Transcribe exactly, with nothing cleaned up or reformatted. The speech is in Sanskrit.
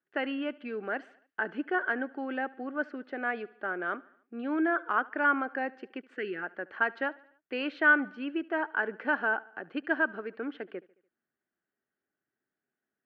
स्तरीय ट्यूमर्स् अधिक अनुकूल पूर्वसूचनायुक्तानां न्यून आक्रामक चिकित्सया तथा च तेषां जीवित अर्घः अधिकः भवितुं शक्यते।